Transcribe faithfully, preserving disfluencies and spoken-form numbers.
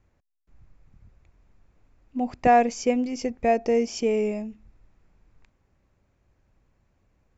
мухтар семьдесят пятая серия